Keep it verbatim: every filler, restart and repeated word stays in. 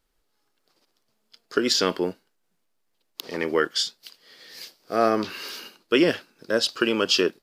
Pretty simple, and it works. Um, but yeah, that's pretty much it.